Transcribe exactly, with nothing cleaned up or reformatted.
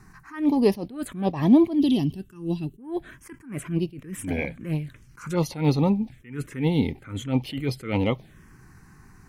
한국에서도 정말 많은 분들이 안타까워하고 슬픔에 잠기기도 했어요. 네. 네. 카자흐스탄에서는 데니스 텐이 단순한 피겨스타가 아니라